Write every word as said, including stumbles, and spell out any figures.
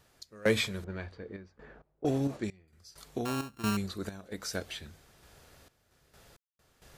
inspiration of the metta is all beings, all beings without exception.